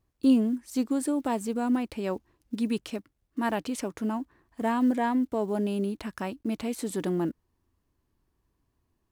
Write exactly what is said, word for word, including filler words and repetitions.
इं जिगुजौ बाजिबा मायथाइयाव गिबिखेब माराठी सावथुनआव राम राम पवनेनि थाखाय मेथाइ सुजुदोंमोन।